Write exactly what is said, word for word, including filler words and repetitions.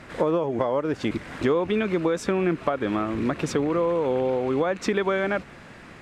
O dos, a favor de Chile. Yo opino que puede ser un empate, más, más que seguro, o igual Chile puede ganar.